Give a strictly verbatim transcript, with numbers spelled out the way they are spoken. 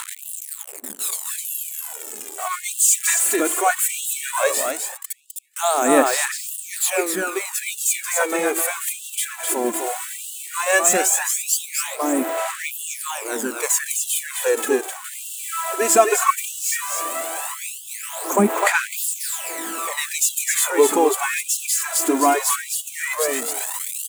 But quite otherwise. Ah, yes. Ah, yes. Eternally something I felt for, for my ancestors. My as a destiny declared to it. These understandings quite quite will cause my ancestors to rise raised